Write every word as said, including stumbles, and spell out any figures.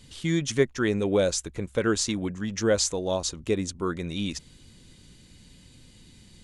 Huge victory in the West, the Confederacy would redress the loss of Gettysburg in the East.